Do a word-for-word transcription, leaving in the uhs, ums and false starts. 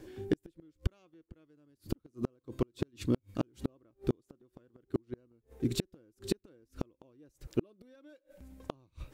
Jesteśmy już prawie, prawie na miejscu, trochę za daleko polecieliśmy, ale już dobra, to ostatnią fajerwerkę użyjemy. I gdzie to jest? Gdzie to jest? Halo, o jest, lądujemy!